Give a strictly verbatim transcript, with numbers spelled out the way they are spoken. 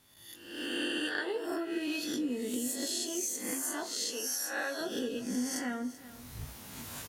I'm located in community. South Chase are located in the town.